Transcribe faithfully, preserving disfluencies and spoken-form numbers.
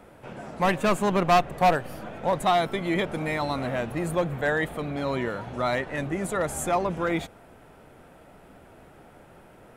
Marty, tell us a little bit about the putters. Well, Ty, I think you hit the nail on the head. These look very familiar, right? And these are a celebration